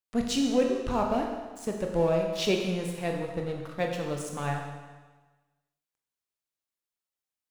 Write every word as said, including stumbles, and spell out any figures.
"But you wouldn't, Papa," said the boy, shaking his head with an incredulous smile.